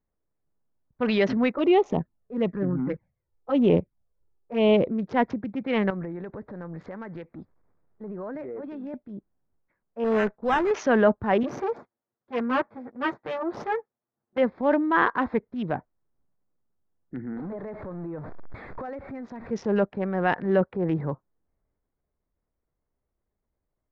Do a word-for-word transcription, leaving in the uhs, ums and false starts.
porque yo soy muy curiosa. Y le Ujú. pregunté, oye, eh, mi ChatGPT tiene nombre, yo le he puesto nombre, se llama Jepi. Le digo, "Ole- oye, Yepi. Jepi, eh, ¿cuáles son los países que más, te- más te usan de forma afectiva?" Ujú. Me respondió. ¿Cuáles piensas que son los que me va, los que dijo?